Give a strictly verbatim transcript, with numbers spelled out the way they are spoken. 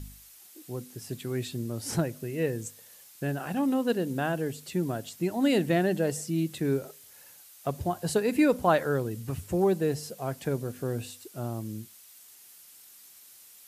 what the situation most likely is, then I don't know that it matters too much. The only advantage I see to apply, so if you apply early, before this October first um,